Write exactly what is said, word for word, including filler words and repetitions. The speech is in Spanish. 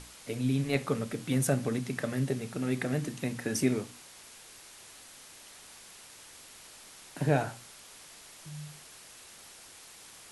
en línea con lo que piensan políticamente ni económicamente, tienen que decirlo. Ajá.